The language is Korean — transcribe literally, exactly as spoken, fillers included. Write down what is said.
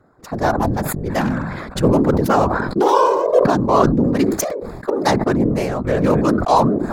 찾아 만났습니다. 저거 보면서 너무 뭐 눈물이 찔끔 날 뻔했네요. 요건 엄